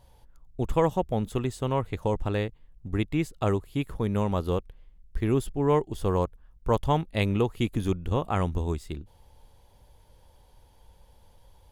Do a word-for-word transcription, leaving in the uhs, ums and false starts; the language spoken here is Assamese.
ওঠৰশ পঞ্চল্লিছ চনৰ শেষৰ ফালে ব্ৰিটিছ আৰু শিখ সৈন্যৰ মাজত ফিৰোজপুৰৰ ওচৰত প্ৰথম এংলো-শিখ যুদ্ধ আৰম্ভ হৈছিল।